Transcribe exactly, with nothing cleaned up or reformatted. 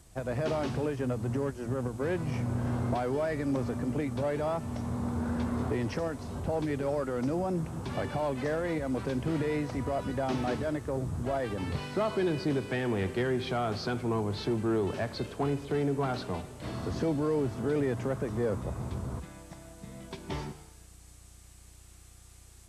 Had a head-on collision at the Georges River Bridge. My wagon was a complete write-off. The insurance told me to order a new one. I called Gary, and within two days, he brought me down an identical wagon. Drop in and see the family at Gary Shaw's Central Nova Subaru, exit twenty-three, New Glasgow. The Subaru is really a terrific vehicle.